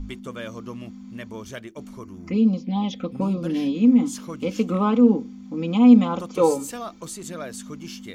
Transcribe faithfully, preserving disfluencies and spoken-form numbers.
bytového domu nebo řady obchodů. Ты не знаешь, какое у меня имя? Я тебе говорю, у меня имя Артём. Toto zcela osiřelé schodiště